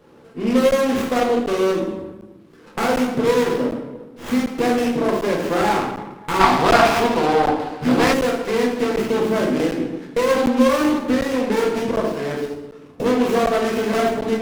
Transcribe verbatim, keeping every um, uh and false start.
não está mudando. A empresa, se querem processar, abraço não, venha aqui que eu estou fazendo. Eu não tenho medo de processo. Como jornalista,